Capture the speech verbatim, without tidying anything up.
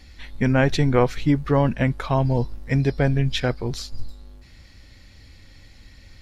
Uniting of Hebron and Carmel Independent Chapels.